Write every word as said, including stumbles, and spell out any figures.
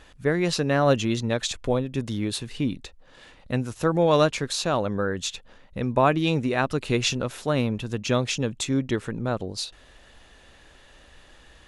Various analogies next pointed to the use of heat, and the thermoelectric cell emerged, embodying the application of flame to the junction of two different metals.